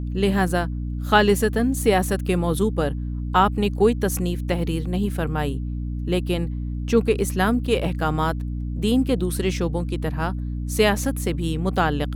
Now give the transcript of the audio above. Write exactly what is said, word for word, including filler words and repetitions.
لہذا خالصتاً سیاست کے موضوع پر آپ نے کوئی تصنیف تحریر نہیں فرمائی لیکن چونکہ اسلام کے احکامات دین کے دوسرے شعبوں کی طرح سیاست سے بھی متعلق